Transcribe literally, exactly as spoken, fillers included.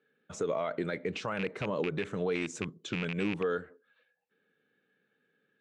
of art and like and trying to come up with different ways to to maneuver